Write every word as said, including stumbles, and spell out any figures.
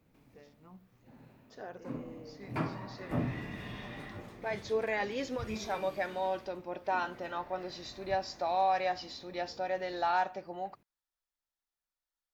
no? Certo, E sì, sì, sì. Beh, il surrealismo diciamo che è molto importante, no? Quando si studia storia, si studia storia dell'arte, comunque